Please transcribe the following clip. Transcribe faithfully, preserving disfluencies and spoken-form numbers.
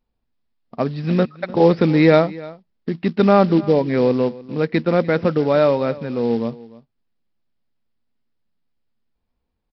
अब जिसमें कोर्स लिया फिर कितना डूबे होंगे वो लोग, मतलब कितना पैसा डुबाया होगा इसने लोगों का।